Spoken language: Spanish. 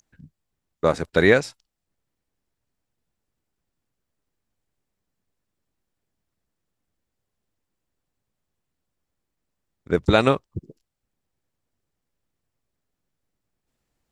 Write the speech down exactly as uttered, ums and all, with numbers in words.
¿Lo aceptarías? De plano,